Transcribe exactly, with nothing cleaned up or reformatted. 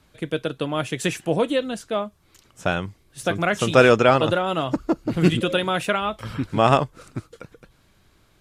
Taky Petr Tomášek. Jsi v pohodě dneska? Jsem. Jsi tak mračí. Jsem tady od rána. Od rána. Vždyť to tady máš rád? Mám.